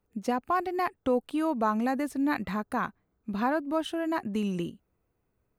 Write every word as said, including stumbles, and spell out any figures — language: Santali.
ᱡᱟᱯᱟᱱ ᱨᱮᱱᱟᱜ ᱴᱳᱠᱤᱭᱳ, ᱵᱟᱝᱞᱟᱫᱮᱥ ᱨᱮᱱᱟᱜ ᱰᱷᱟᱠᱟ, ᱵᱷᱟᱨᱚᱛᱵᱚᱨᱥᱚ ᱨᱮᱱᱟᱜ ᱫᱤᱞᱞᱤ᱾